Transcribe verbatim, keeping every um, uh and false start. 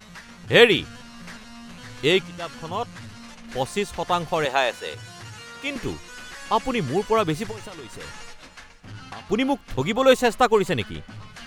হেৰি, এই কিতাপখনত পঁচিছ শতাংশ ৰেহাই আছে, কিন্তু আপুনি মোৰ পৰা বেছি পইচা লৈছে। আপুনি মোক ঠগিবলৈ চেষ্টা কৰিছে নেকি?